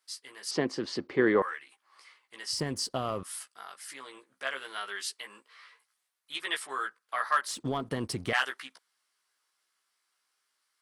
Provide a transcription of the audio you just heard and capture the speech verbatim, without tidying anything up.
in a sense of superiority, in a sense of uh, feeling better than others. And even if we're, our hearts want then to gather people